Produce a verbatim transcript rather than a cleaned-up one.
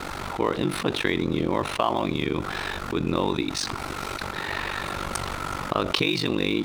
who are infiltrating you or following you would know these. Occasionally,